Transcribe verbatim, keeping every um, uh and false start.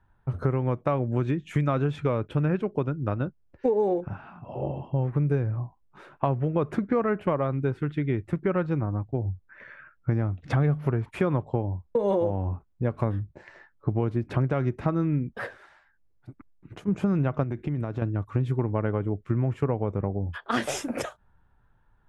아, 그런 거 딱 뭐지? 주인 아저씨가 전화해줬거든, 나는? 어, 아, 어, 어, 근데, 어, 아, 뭔가 특별할 줄 알았는데, 솔직히 특별하진 않았고, 그냥 장작불에 피워놓고, 어, 어, 어, 약간, 그 뭐지? 장작이 타는, 춤추는 약간 느낌이 나지 않냐? 그런 식으로 말해가지고, 불멍쇼라고 하더라고. 아, 진짜.